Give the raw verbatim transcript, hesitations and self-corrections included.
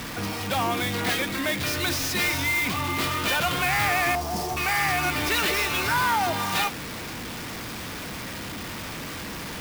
Darling, and it makes me see that a man, man until he's loved.